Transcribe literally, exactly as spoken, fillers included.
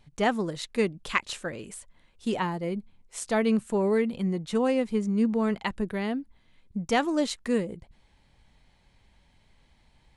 devilish good catchphrase," he added, starting forward in the joy of his newborn epigram. "Devilish good."